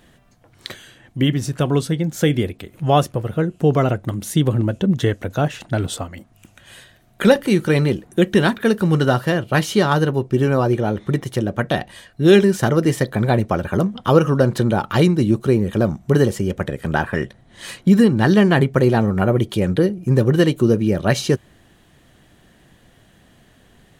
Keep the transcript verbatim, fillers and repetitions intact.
BBC தமிழோசையின் செய்தி அறிக்கை வாசிப்பவர்கள் பூபாலரட்னம் சீவகன் மற்றும் ஜெயபிரகாஷ் நல்லுசாமி. கிழக்கு யுக்ரைனில் எட்டு நாட்களுக்கு முன்னதாக ரஷ்ய ஆதரவு பிரிவினைவாதிகளால் பிடித்துச் செல்லப்பட்ட ஏழு சர்வதேச கண்காணிப்பாளர்களும் அவர்களுடன் சென்ற ஐந்து யுக்ரைனியர்களும் விடுதலை செய்யப்பட்டிருக்கின்றார்கள். இது நல்லெண்ண அடிப்படையிலான ஒரு நடவடிக்கை என்று இந்த விடுதலைக்கு உதவிய ரஷ்ய